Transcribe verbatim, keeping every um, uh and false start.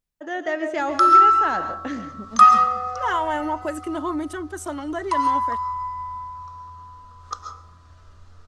Deve ser algo engraçado. Não, é uma coisa que normalmente uma pessoa não daria numa festa.